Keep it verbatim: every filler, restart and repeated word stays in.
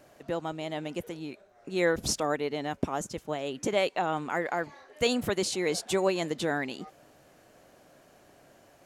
build momentum and get the year started in a positive way. Today, um, our, our theme for this year is joy in the journey.